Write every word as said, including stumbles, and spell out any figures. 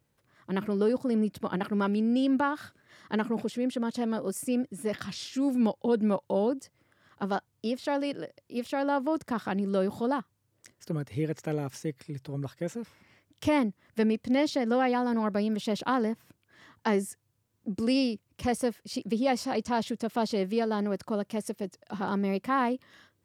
אנחנו לא יכולים לתמוך, אנחנו מאמינים בך, אנחנו חושבים שמה שהם עושים זה חשוב מאוד מאוד, אבל אי אפשר, אי אפשר לעבוד ככה, אני לא יכולה. זאת אומרת, היא רצתה להפסיק לתרום לך כסף? כן, ומפני שלא היה לנו ארבעים ושש א', אז בלי כסף, והיא הייתה השותפה שהביאה לנו את כל הכסף האמריקאי,